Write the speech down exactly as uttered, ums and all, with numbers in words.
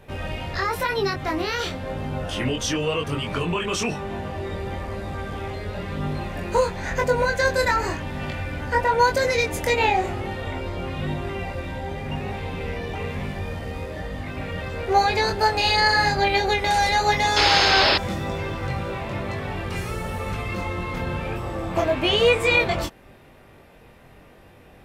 朝になったね。気持ちを新たに頑張りましょう。あ、あともうちょっとだ。あともうちょっとで作れる。もうちょっとね。ぐるぐるぐるぐる。この ビージーエム